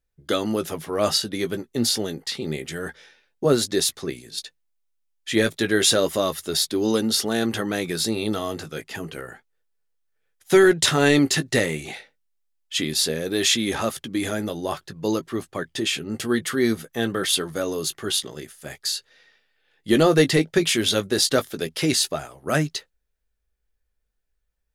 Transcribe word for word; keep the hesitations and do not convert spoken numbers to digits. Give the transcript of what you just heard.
Gum, with the ferocity of an insolent teenager, was displeased. She hefted herself off the stool and slammed her magazine onto the counter. "Third time today," she said as she huffed behind the locked bulletproof partition to retrieve Amber Cervello's personal effects. "You know they take pictures of this stuff for the case file, right?"